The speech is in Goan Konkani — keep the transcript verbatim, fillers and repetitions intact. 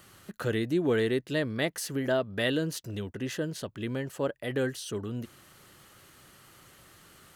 खरेदी वळेरेंतलें Maxvida balanced nutrition supplement for adults सोडून दी.